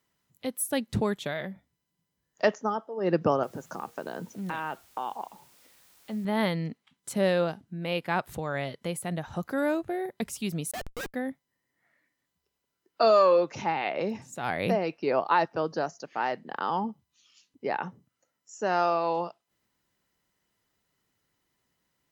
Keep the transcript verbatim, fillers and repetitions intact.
It's like torture. It's not the way to build up his confidence no. at all. And then to make up for it, they send a hooker over. Excuse me, hooker. Okay. Sorry. Thank you. I feel justified now. Yeah. So